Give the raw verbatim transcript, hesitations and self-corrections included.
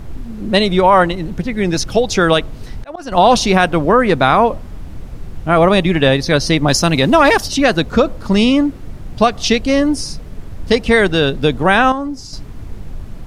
many of you are, and particularly in this culture, like, that wasn't all she had to worry about. All right, what am I going to do today? I just got to save my son again. No, I have to, she had to cook, clean, pluck chickens, take care of the, the grounds,